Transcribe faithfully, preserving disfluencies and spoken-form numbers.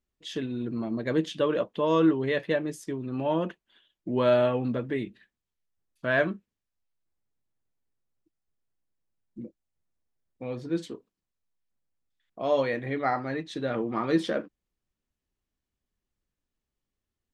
ما جابتش دوري ابطال وهي فيها ميسي ونيمار ومبابي، فاهم؟ ما وصلتش. اه يعني هي ما عملتش ده وما عملتش